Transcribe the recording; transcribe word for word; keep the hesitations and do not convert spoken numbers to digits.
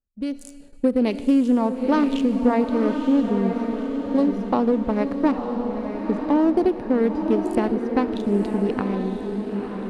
This, with an occasional flash of brighter effulgence, close followed by a crack, is all that occurred to give satisfaction to the eye.